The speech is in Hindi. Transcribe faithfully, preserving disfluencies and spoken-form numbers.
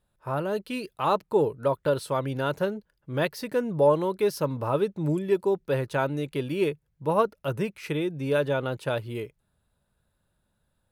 हालाँकि, आपको, डॉक्टर स्वामीनाथन, मैक्सिकन बौनों के संभावित मूल्य को पहचानने के लिए बहुत अधिक श्रेय दिया जाना चाहिए।